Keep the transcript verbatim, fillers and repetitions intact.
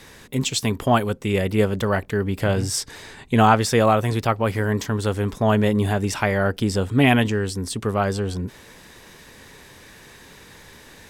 Interesting point with the idea of a director because, mm-hmm. you know, obviously a lot of things we talk about here in terms of employment, and you have these hierarchies of managers and supervisors, and